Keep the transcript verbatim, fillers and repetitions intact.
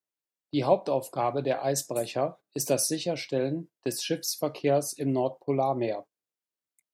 Die Hauptaufgabe der Eisbrecher ist das Sicherstellen des Schiffsverkehrs im Nordpolarmeer.